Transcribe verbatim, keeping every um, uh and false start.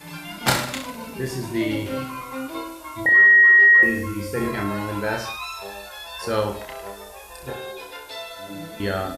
This is the is the Steadicam Merlin vest. So the uh,